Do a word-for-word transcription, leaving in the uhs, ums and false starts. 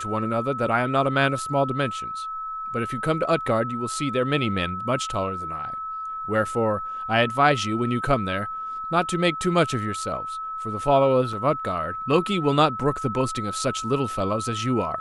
to one another that I am not a man of small dimensions. But if you come to Utgard, you will see there many men much taller than I. Wherefore, I advise you, when you come there, not to make too much of yourselves, for the followers of Utgard, Loki will not brook the boasting of such little fellows as you are.